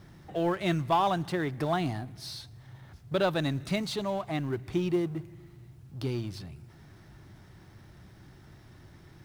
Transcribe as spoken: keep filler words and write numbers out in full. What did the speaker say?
or involuntary glance, but of an intentional and repeated gazing.